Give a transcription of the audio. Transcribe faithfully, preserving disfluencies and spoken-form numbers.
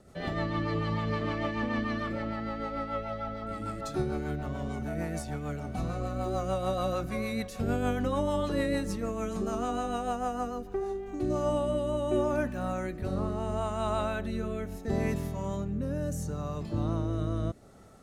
Eternal is your love, eternal is your love, Lord our God, your faithfulness above.